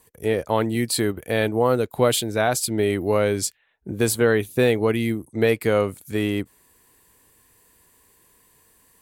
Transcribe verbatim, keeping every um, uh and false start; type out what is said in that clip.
on YouTube, and one of the questions asked to me was this very thing. What do you make of the